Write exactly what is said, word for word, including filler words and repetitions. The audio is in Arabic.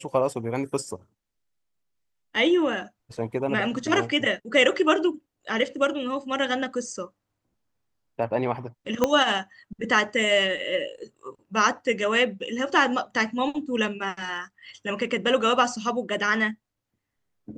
وخلاص، هو بيغني قصة. ايوه. عشان كده انا ما ما كنتش بحبه اعرف موت. كده. وكايروكي برضو عرفت برضو ان هو في مره غنى قصه، بتاعت انهي واحدة؟ اللي هو بتاعت آه، بعت جواب، اللي هو بتاعت بتاعت مامته لما لما كانت كاتبه له جواب على صحابه الجدعنه،